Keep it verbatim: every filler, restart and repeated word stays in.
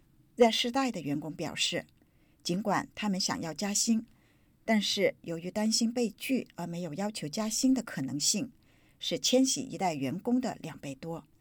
Z世代的员工表示，尽管他们想要加薪，但是由于担心被拒而没有要求加薪的可能性是千禧一代员工的两倍多。